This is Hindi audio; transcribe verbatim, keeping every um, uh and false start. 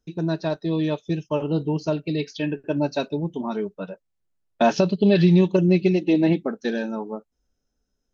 करना चाहते हो या फिर फर्दर दो साल के लिए एक्सटेंड करना चाहते हो वो तुम्हारे ऊपर है। पैसा तो तुम्हें रिन्यू करने के लिए देना ही पड़ते रहना होगा।